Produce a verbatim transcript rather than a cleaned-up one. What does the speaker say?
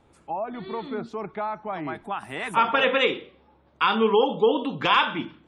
Olha hum. o professor Caco aí. Não, mas com a régua... Ah, peraí, peraí. Anulou o gol do Gabi?